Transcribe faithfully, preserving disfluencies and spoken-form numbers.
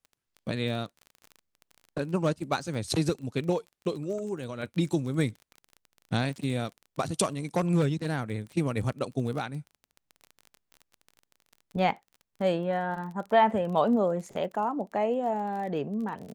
Vậy thì uh, lúc đó thì bạn sẽ phải xây dựng một cái đội đội ngũ để gọi là đi cùng với mình. Đấy, thì uh, bạn sẽ chọn những cái con người như thế nào để khi mà để hoạt động cùng với bạn ấy? Dạ, thì uh, thật ra thì mỗi người sẽ có một cái uh, điểm mạnh